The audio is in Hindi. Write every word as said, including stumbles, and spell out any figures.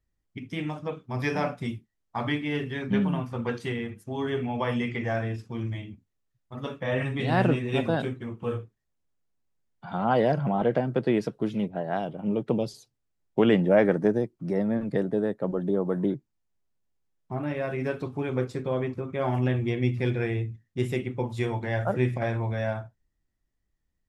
इतनी मतलब मजेदार थी। अभी के जो देखो ना, हम्म। मतलब बच्चे पूरे मोबाइल लेके जा रहे हैं स्कूल में, मतलब पेरेंट्स भी ध्यान यार नहीं दे रहे पता है, बच्चों के ऊपर। हाँ यार हमारे टाइम पे तो ये सब कुछ नहीं था यार, हम लोग तो बस फुल एंजॉय करते थे, गेम वेम खेलते थे, कबड्डी वबड्डी। हाँ ना यार, इधर तो पूरे बच्चे तो अभी तो क्या ऑनलाइन गेम ही खेल रहे हैं, जैसे कि पबजी हो गया, और फ्री फायर हो गया।